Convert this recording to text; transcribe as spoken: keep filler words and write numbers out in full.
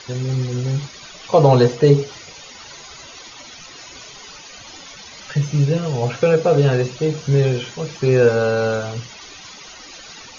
Je crois dans les States. Précisément, je connais pas bien les States, mais je crois que c'est... Euh...